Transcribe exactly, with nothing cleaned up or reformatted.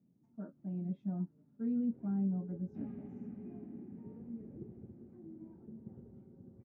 Escort plane is shown freely flying over the surface.